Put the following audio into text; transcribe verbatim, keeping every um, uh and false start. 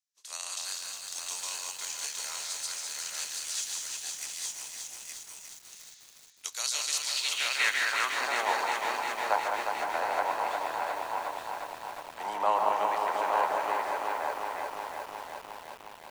Dokázal bys počítat, jak mělo. Vnímal možnost.